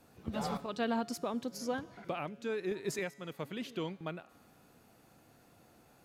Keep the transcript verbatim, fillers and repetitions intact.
Und was für Vorteile hat es, Beamter zu sein? Beamte ist erstmal eine Verpflichtung. Man